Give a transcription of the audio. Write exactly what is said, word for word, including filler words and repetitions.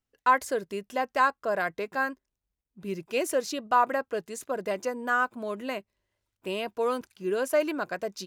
आट सर्तींतल्या त्या कराटेकान भिरकेसरशीं बाबड्या प्रतिस्पर्ध्याचें नाक मोडलें तें पळोवन किळस आयली म्हाका ताची.